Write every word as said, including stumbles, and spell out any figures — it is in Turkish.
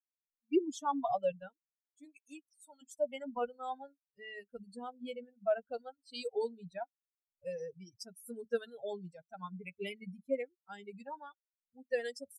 bir muşamba alırdım. Çünkü ilk sonuçta benim barınağımın, e, kalacağım yerimin, barakamın şeyi olmayacak. E, bir çatısı muhtemelen olmayacak. Tamam, direklerini dikerim aynı gün ama muhtemelen çatısı